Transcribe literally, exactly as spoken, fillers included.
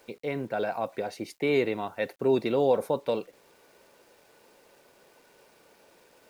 endale appi assisteerima, et pruudiloor fotol